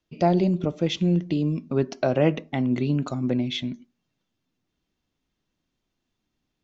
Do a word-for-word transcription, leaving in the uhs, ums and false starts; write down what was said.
Italian professional team with a red and green combination.